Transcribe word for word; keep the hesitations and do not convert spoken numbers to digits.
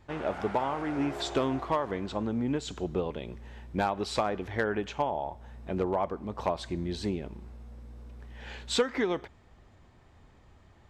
of the bas-relief stone carvings on the Municipal Building, now the site of Heritage Hall and the Robert McCloskey Museum. Circular